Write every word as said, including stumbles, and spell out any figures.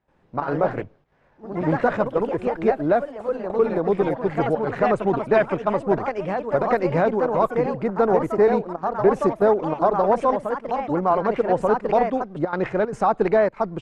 مع المغرب. منتخب جنوب افريقيا لف كل مدن الكوت ديفوار، الخمس مدن، لعب في الخمس مدن، فده كان اجهاد وارهاق كبير جدا. وبالتالي بيرسي تاو النهارده وصل، والمعلومات اللي وصلت برضه يعني خلال الساعات اللي جايه هيتحدد